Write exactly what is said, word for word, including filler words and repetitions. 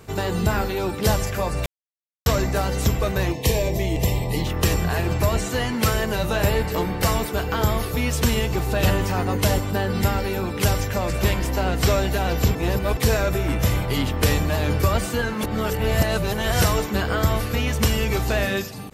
Mario Glatzkopf, Soldat, Superman, Kirby. Ich bin ein Boss in meiner Welt und baus mir auf, wie's mir gefällt. Tara, Batman, Mario Glatzkopf, Gangster, Soldat, Superman, Kirby. Ich bin ein Boss in meiner Welt, baus mir auf, wie's mir gefällt.